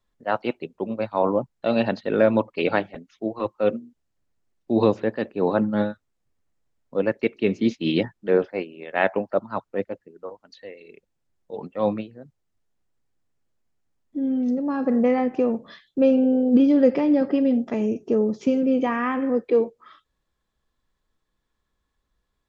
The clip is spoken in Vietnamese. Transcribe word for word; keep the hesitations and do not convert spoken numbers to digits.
giao tiếp tiếng Trung với họ luôn. Tôi nghĩ hắn sẽ là một kế hoạch hắn phù hợp hơn, phù hợp với cái kiểu hắn ờ, gọi là tiết kiệm chi phí á, đỡ phải ra trung tâm học với các thứ đó, hắn sẽ ổn cho mình hơn. Ừ, nhưng mà vấn đề là kiểu mình đi du lịch ấy, nhiều khi mình phải kiểu xin visa rồi kiểu